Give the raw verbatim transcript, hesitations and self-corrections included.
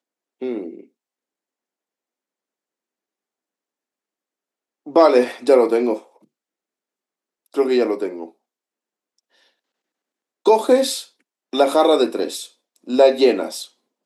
Hmm. Vale, ya lo tengo. Creo que ya lo tengo. Coges la jarra de tres, la llenas,